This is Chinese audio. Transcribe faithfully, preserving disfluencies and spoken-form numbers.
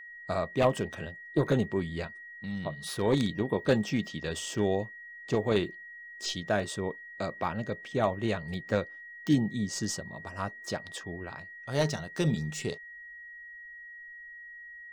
呃标准可能又跟你不一样，嗯、哦，所以如果更具体的说，就会期待说，呃，把那个漂亮，你的定义是什么，把它讲出来，而且讲得更明确。